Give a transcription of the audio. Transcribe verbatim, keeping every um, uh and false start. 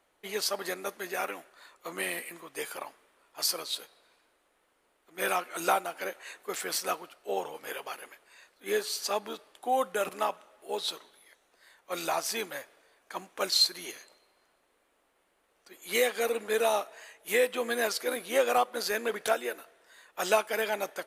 ये सब जन्नत में जा रहे हूँ और मैं इनको देख रहा हूँ हसरत से। मेरा अल्लाह ना करे कोई फैसला कुछ और हो मेरे बारे में। तो ये सब को डरना बहुत ज़रूरी है और लाजिम है, कंपल्सरी है। तो ये अगर मेरा ये जो मैंने अर्ज़ किया, ये अगर आपने जहन में बिठा लिया ना, अल्लाह करेगा ना तक